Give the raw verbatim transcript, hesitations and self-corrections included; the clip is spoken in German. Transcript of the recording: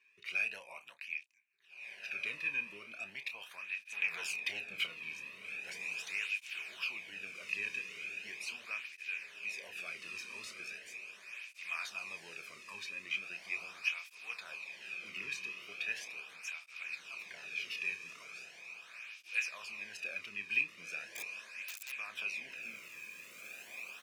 Kleiderordnung hielten. Studentinnen wurden am Mittwoch von den Universitäten verwiesen. Das Ministerium für Hochschulbildung erklärte, ihr Zugang werde bis auf Weiteres ausgesetzt. Die Maßnahme wurde von ausländischen Regierungen scharf verurteilt und löste Proteste in zahlreichen afghanischen Städten aus. U S-Außenminister Antony Blinken sagte, die Taliban versuchten,